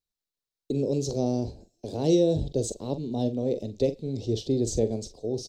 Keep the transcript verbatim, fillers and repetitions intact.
In unserer Reihe Das Abendmahl neu entdecken, hier steht es ja ganz groß